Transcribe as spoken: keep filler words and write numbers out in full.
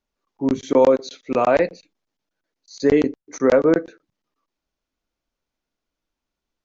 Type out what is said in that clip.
who saw its flight say it traveled